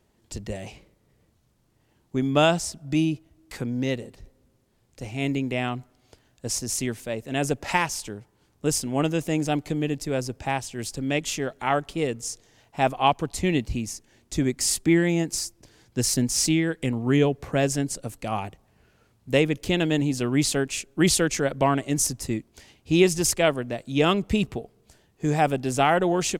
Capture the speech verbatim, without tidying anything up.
today. We must be committed to handing down a sincere faith. And as a pastor, listen, one of the things I'm committed to as a pastor is to make sure our kids have opportunities to experience the sincere and real presence of God. David Kinnaman, he's a research researcher at Barna Institute. He has discovered that young people who have a desire to worship